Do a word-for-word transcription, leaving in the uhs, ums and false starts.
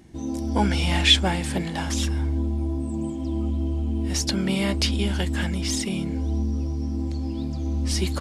umherschweifen lasse, desto mehr Tiere kann ich sehen. Sie